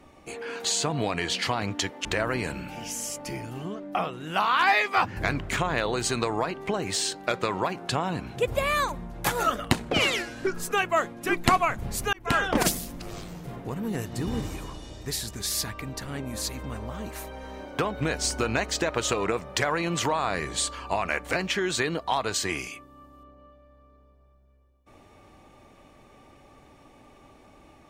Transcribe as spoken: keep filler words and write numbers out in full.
Someone is trying to kill Darian. He's still alive? And Kyle is in the right place at the right time. Get down! Sniper! Take cover! Sniper! What am I gonna do with you? This is the second time you saved my life. Don't miss the next episode of Darian's Rise on Adventures in Odyssey.